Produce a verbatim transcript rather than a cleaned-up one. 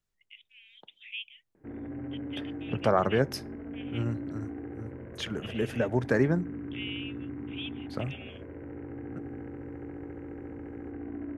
بتاع العربيات. مم، مم، مم. مش ال- في في العبور تقريبا. صح.